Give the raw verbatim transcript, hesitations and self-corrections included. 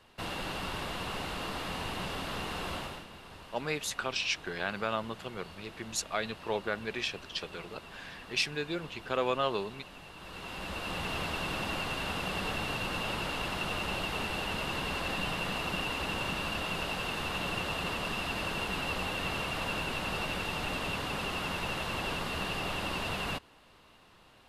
Ama hepsi karşı çıkıyor. Yani ben anlatamıyorum. Hepimiz aynı problemleri yaşadık çadırda. E şimdi diyorum ki karavanı alalım.